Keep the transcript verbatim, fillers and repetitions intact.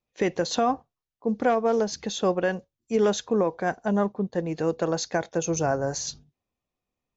Fet açò, comprova les que sobren i les col·loca en el contenidor de les cartes usades.